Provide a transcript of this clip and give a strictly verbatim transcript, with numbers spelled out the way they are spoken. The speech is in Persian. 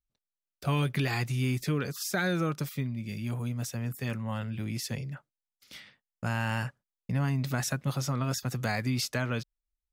تا گلادیاتور، صد هزار تا فیلم دیگه، یه هوی مثلا این تلمان لوئیس و اینا. و اینا من این وسط می‌خواستم حالا قسمت بعدی بیشتر راجع